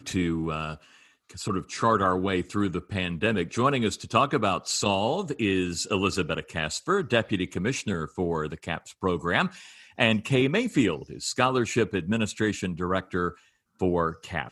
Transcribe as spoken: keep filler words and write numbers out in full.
to uh, sort of chart our way through the pandemic. Joining us to talk about Solve is Elizabeth Casper, Deputy Commissioner for the CAPS program, and Kay Mayfield is Scholarship Administration Director for CAPS.